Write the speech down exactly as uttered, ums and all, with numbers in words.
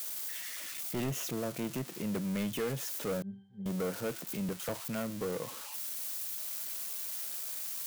It is located in the Major Strand neighborhood in the Bognor Borough.